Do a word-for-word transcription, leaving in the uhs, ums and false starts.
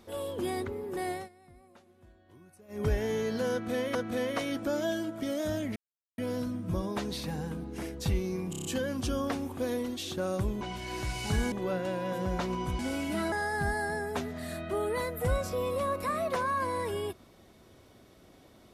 为了陪陪伴别人梦想，青春终会烧不完。没让不让自己留太多。